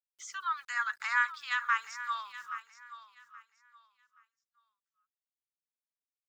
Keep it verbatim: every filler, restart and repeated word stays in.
Se o nome dela é a que é a mais nova.